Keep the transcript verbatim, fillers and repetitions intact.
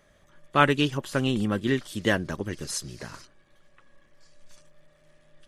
빠르게 협상에 임하길 기대한다고 밝혔습니다.